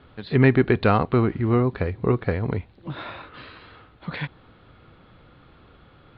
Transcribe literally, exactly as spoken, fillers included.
It may be a bit dark, but you were okay. We're okay, aren't we? Okay.